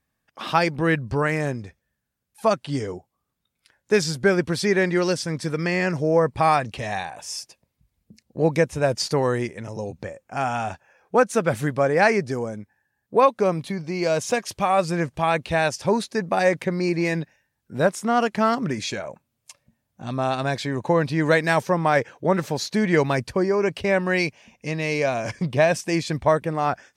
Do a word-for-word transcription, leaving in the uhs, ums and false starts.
hybrid brand. Fuck you. This is Billy Procida, and you're listening to the Man Whore Podcast. We'll get to that story in a little bit. Uh, what's up, everybody? How you doing? Welcome to the uh, Sex Positive Podcast, hosted by a comedian that's not a comedy show. I'm uh, I'm actually recording to you right now from my wonderful studio, my Toyota Camry in a uh, gas station parking lot